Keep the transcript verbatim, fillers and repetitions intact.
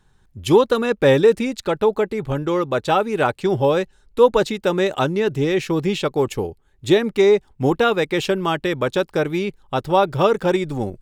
જો તમે પહેલેથી જ કટોકટી ભંડોળ બચાવી રાખ્યું હોય, તો પછી તમે અન્ય ધ્યેય શોધી શકો છો, જેમ કે મોટા વેકેશન માટે બચત કરવી અથવા ઘર ખરીદવું.